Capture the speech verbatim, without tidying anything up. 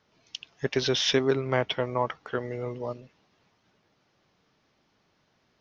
It is a civil matter, not a criminal one.